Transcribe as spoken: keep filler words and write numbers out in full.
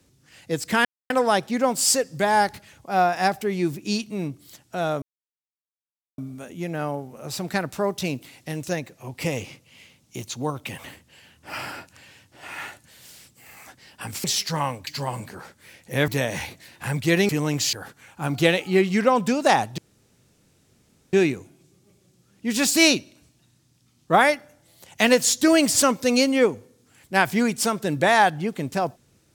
It's kind of like you don't sit back uh, after you've eaten, uh, you know, some kind of protein and think, okay, it's working. I'm feeling strong, stronger every day. I'm getting feeling sure. I'm getting. You, you don't do that, do you? You just eat, right? And it's doing something in you. Now, if you eat something bad, you can tell